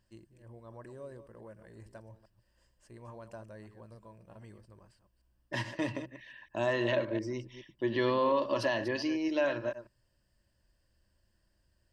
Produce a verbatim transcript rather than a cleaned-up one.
y es un amor y odio, pero bueno, ahí estamos, seguimos aguantando ahí, jugando con amigos nomás. Ah, ya, pues sí. Pues yo, o sea, yo sí, la verdad.